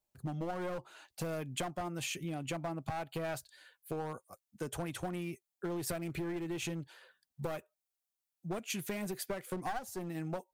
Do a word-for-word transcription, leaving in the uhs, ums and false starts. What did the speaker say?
Memorial to jump on the sh- you know jump on the podcast for the twenty twenty early signing period edition. But what should fans expect from us, and, and what